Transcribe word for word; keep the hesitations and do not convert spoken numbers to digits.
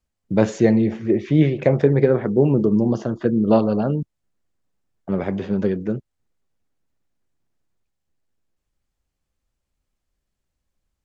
بس يعني في في كام فيلم كده بحبهم، من ضمنهم مثلا فيلم لا لا لاند. انا بحب الفيلم ده جدا.